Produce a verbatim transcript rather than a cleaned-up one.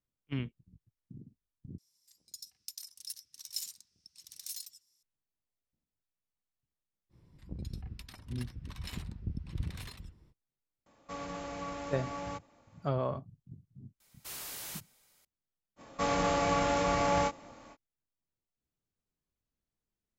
مم. مم. فاهم. اه.